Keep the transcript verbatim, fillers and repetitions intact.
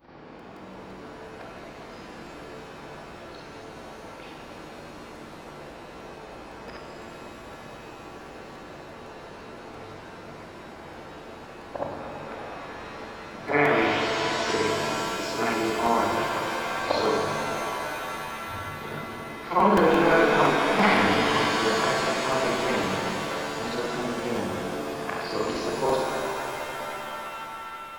So it's supposed